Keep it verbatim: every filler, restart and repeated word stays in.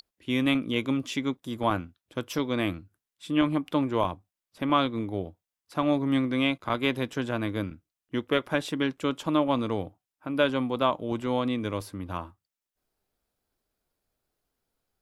비은행 예금취급기관, 저축은행, 신용협동조합, 새마을금고, 상호금융 등의 가계대출 잔액은 육백팔십일조 천억 원으로 한 달 전보다 오조 원이 늘었습니다.